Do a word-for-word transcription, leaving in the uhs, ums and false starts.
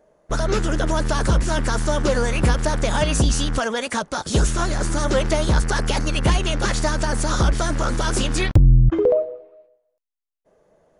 Mutlu'da mutfağa kapsar tasla buraları kapsar de öyle şişi paraları kapla. Yasla yasla burada yasla kendini kaybet baştan dansa harfan pon pon